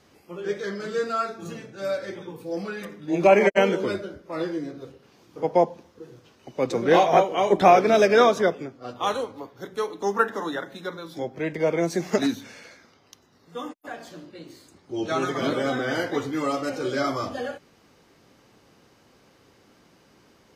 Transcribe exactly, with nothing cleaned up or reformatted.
एक एमएलए नाल तुसी एक फॉर्मली ਉਂਗਾਰੀ ਰਹਿਣ ਦੇ ਕੋਈ ਪਾਣੀ ਨਹੀਂ ਇੱਧਰ ਪਾਪਾ ਆਪਾਂ ਚੱਲਦੇ ਆ ਉਠਾ ਕੇ ਨਾ ਲੱਗ ਜਾਓ ਅਸੀਂ ਆਪਣੇ ਆ ਜਾਓ ਫਿਰ ਕਿਉਂ ਕੋਆਪਰੇਟ ਕਰੋ ਯਾਰ ਕੀ ਕਰਦੇ ਹੋ ਤੁਸੀਂ ਕੋਆਪਰੇਟ ਕਰ ਰਹੇ ਹਾਂ ਅਸੀਂ please don't touch him please cooperate ਕਰ ਰਿਹਾ ਮੈਂ ਕੁਝ ਨਹੀਂ ਹੋਣਾ ਮੈਂ ਚੱਲਿਆ ਵਾ